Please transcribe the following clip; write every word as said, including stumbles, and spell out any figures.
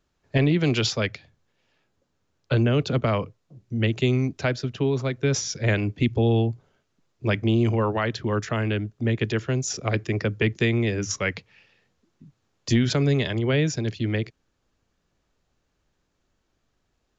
And even just like a note about making types of tools like this and people like me who are white who are trying to make a difference. I think a big thing is like do something anyways. And if you make